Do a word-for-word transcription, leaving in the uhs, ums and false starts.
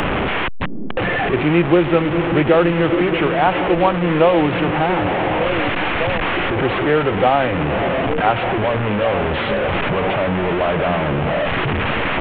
If you need wisdom regarding your future, ask the one who knows your past. If you're scared of dying, ask the one who knows what time you will lie down.